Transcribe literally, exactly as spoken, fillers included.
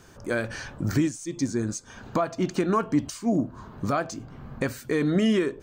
uh, these citizens. But it cannot be true that if a mere